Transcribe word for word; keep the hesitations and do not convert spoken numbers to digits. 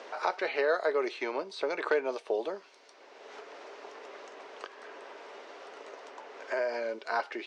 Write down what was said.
After hair, I go to humans. So I'm going to create another folder. And after